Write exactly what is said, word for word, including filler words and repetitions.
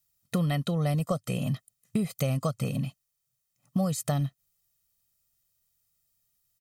Tunnen tulleeni kotiin, yhteen kotiini. Muistan,